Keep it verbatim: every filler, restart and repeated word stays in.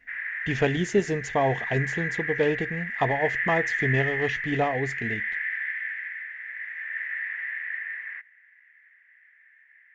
Die Verliese sind zwar auch einzeln zu bewältigen, aber oftmals für mehrere Spieler ausgelegt.